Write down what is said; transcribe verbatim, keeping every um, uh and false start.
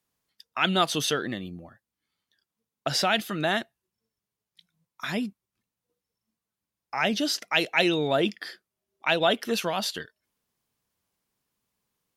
I'm not so certain anymore. Aside from that, I I just I I like I like this roster.